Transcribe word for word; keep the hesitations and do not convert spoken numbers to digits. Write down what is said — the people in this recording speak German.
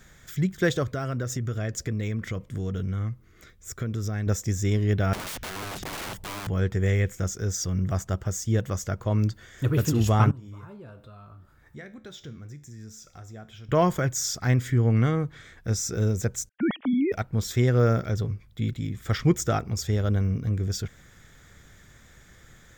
Liegt vielleicht auch daran, dass sie bereits genamedroppt wurde, ne? Es könnte sein, dass die Serie da wollte, wer jetzt das ist und was da passiert, was da kommt. Ja, aber Dazu ich waren die war ja da. Ja gut, das stimmt. Man sieht dieses asiatische Dorf als Einführung, ne? Es äh, setzt die Atmosphäre, also die, die verschmutzte Atmosphäre, eine, eine gewisse